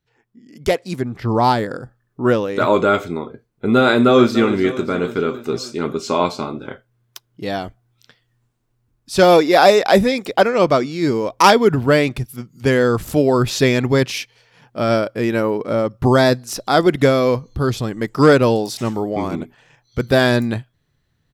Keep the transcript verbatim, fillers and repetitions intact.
get even drier, really. Oh, definitely. And the, and those, you don't even get the benefit of this, you know, the sauce on there. Yeah. So, yeah, I, I think, I don't know about you, I would rank th- their four sandwich, uh, you know, uh, breads. I would go, personally, McGriddles, number one. Mm-hmm. But then